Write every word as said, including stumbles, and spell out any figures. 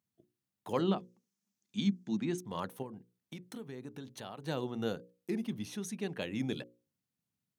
കൊള്ളാം. ഈ പുതിയ സ്മാർട്ട് ഫോൺ ഇത്ര വേഗത്തിൽ ചാർജ് ആവുമെന്ന് എനിക്ക് വിശ്വസിക്കാൻ കഴിയുന്നില്ല.